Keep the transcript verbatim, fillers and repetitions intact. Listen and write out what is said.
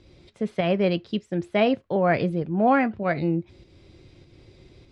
to say that it keeps them safe, or is it more important